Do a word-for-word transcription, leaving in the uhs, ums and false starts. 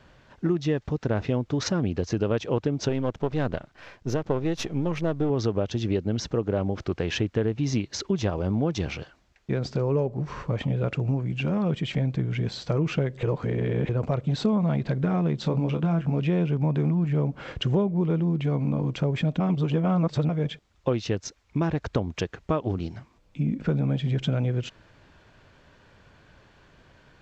Ludzie potrafią tu sami decydować o tym, co im odpowiada. Zapowiedź można było zobaczyć w jednym z programów tutejszej telewizji z udziałem młodzieży. Jeden z teologów właśnie zaczął mówić, że Ojciec Święty już jest staruszek, trochę na Parkinsona i tak dalej, co on może dać młodzieży, młodym ludziom, czy w ogóle ludziom, no trzeba się na to zdziewano zastanawiać. Ojciec Marek Tomczyk, Paulin. I w pewnym momencie dziewczyna nie wytrzymała.